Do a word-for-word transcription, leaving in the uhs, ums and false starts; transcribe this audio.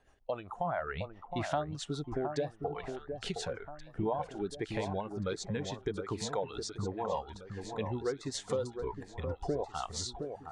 On inquiry, he found this was a poor deaf boy, Kitto, who afterwards became one of the most noted biblical scholars in the world, and who wrote his first book in the poorhouse.